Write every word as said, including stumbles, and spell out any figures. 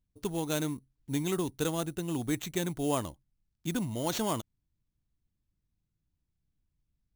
ഒത്തുപോകാനും നിങ്ങളുടെ ഉത്തരവാദിത്തങ്ങൾ ഉപേക്ഷിക്കാനും പോവാണോ? ഇത് മോശമാണ്.